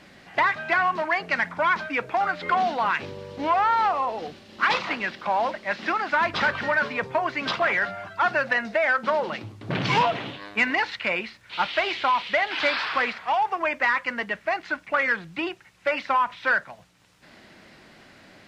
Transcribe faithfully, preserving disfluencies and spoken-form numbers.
Back down the rink and across the opponent's goal line. Whoa! Icing is called as soon as I touch one of the opposing players other than their goalie. In this case, a face-off then takes place all the way back in the defensive player's deep face-off circle.